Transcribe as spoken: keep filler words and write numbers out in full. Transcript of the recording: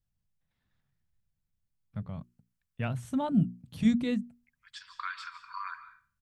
なんか、休まん、休憩、うちの会社、はい。